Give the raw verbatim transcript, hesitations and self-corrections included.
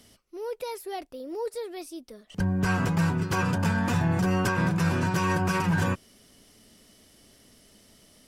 Mucha suerte y muchos besitos.